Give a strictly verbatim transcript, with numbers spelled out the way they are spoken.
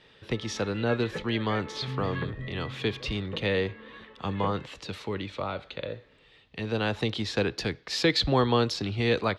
I think he said another three months from, you know, fifteen K a month to forty-five K. And then I think he said it took six more months and he hit like